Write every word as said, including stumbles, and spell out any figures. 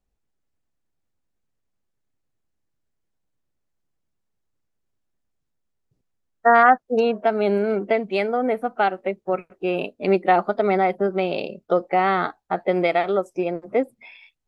Ah, sí, también te entiendo en esa parte porque en mi trabajo también a veces me toca atender a los clientes